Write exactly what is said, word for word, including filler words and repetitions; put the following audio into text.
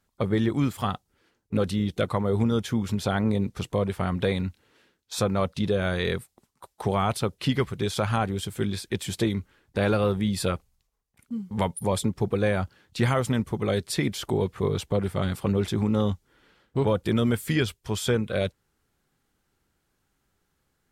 at vælge ud fra, når de, der kommer jo hundrede tusind sange ind på Spotify om dagen. Så når de der øh, kuratorer kigger på det, så har de jo selvfølgelig et system, der allerede viser, mm. hvor, hvor sådan populære. De har jo sådan en popularitetsscore på Spotify fra nul til hundrede, uh. hvor det er noget med firs procent af